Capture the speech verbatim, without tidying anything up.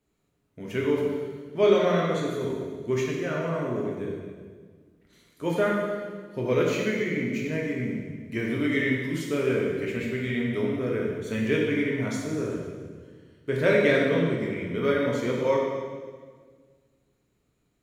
مورچه گفت والا منم مثل تو گشنگی امانم رو بریده. گفتم خب حالا چی بگیریم چی نگیریم؟ گردو بگیریم پوست داره، کشمش بگیریم دم داره، سنجد بگیریم هسته داره. بهتر گندم بگیریم ببریم آسیا پارک